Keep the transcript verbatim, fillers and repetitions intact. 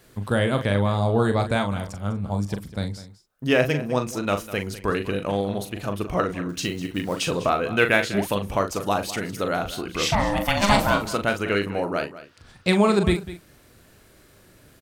Great. Okay. Well, I'll worry about that when I have time. All these different things. Yeah, I think once enough things break and it almost becomes a part of your routine, you can be more chill about it. And there can actually be fun parts of live streams that are absolutely broken. Sometimes they go even more right. And one of the big